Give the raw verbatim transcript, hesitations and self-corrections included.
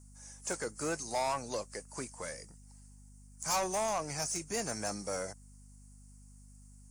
took a good long look at Queequeg. "How long hath he been a member?"